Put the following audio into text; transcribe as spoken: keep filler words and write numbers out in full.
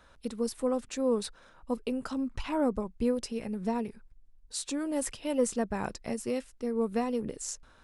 It was full of jewels of incomparable beauty and value, strewn as carelessly about as if they were valueless.